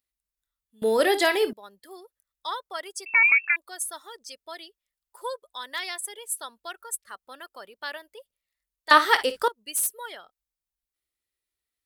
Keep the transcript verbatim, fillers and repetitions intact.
ମୋର ଜଣେ ବନ୍ଧୁ ଅପରିଚିତଙ୍କ ସହ ଯେପରି ଖୁବ୍ ଅନାୟାସରେ ସମ୍ପର୍କ ସ୍ଥାପନ କରିପାରନ୍ତି, ତାହା ଏକ ବିସ୍ମୟ।